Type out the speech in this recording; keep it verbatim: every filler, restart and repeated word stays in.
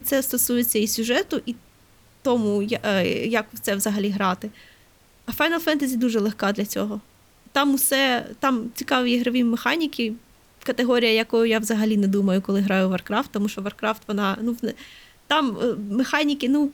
Це стосується і сюжету, і тому, як в це взагалі грати. А Final Fantasy дуже легка для цього. Там усе, там цікаві ігрові механіки, категорія, якою я взагалі не думаю, коли граю в Warcraft, тому що Warcraft, вона, ну, там механіки, ну,